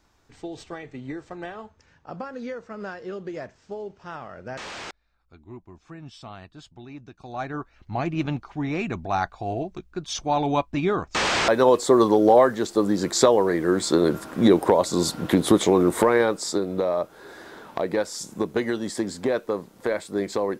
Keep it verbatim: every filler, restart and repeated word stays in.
Full strength a year from now? About a year from now, it'll be at full power. That a group of fringe scientists believe the collider might even create a black hole that could swallow up the Earth. I know it's sort of the largest of these accelerators, and it you know crosses between Switzerland and France, and uh, I guess the bigger these things get, the faster they accelerate.